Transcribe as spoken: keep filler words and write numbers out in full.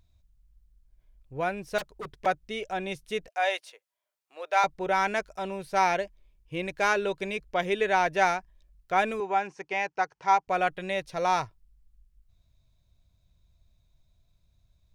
वंशक उत्पत्ति अनिश्चित अछि, मुदा पुराणक अनुसार हिनका लोकनिक पहिल राजा कण्व वंशकेँ तख्ता पलटने छलाह।